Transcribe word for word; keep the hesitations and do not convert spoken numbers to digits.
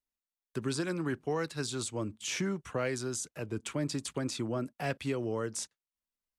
The Brazilian Report has just won two prizes at the twenty twenty-one Appy Awards,